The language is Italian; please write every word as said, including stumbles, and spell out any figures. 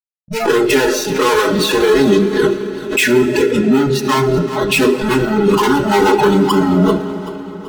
Perché si trova visceralmente, cioè immensamente accetta nel mondo come nuovo con inquilino.